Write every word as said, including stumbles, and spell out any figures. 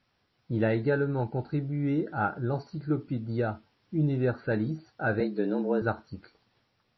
Il a également contribué à l'Encyclopædia Universalis avec de nombreux articles.